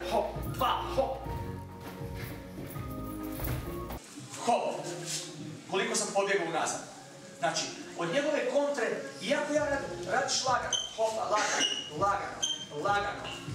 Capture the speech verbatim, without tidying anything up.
Hop, dva, hop. Hop. Koliko sam pobjegao unazad. Znači, od njegove kontre, iako ja radim šlagano, hopa, lagano, lagano, lagano,